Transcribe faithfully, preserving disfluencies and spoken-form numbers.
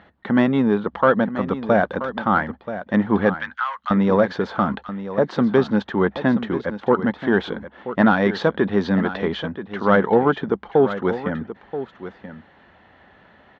commanding the Department of the Platte at the time, and who had been out on the Alexis hunt, had some business to attend to at Fort McPherson, and I accepted his invitation to ride over to the post with him.